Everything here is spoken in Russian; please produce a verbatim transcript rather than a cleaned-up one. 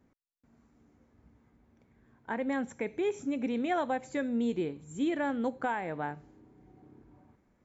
Армянская песня гремела во всем мире. Зира Нукаева.